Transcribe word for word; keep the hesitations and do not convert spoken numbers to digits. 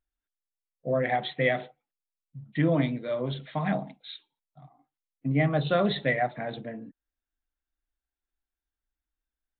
or to have staff doing those filings. Uh, and the M S O staff has been